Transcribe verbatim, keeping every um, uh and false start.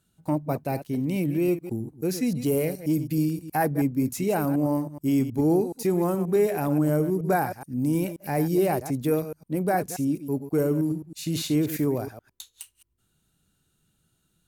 kan pàtàkì ní ìlú Èkó, ó sì jẹ́ ibi agbègbè tí àwọn Ìgbò tí wọ́n ń gbé àwọn ẹrú gbà ní ayé àtijọ́ nígbà tí oko ẹrú ṣíṣe fi wà.